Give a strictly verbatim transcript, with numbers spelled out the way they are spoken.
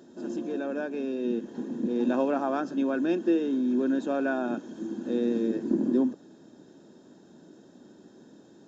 Así que la verdad que eh, las obras avanzan igualmente y bueno, eso habla eh, de un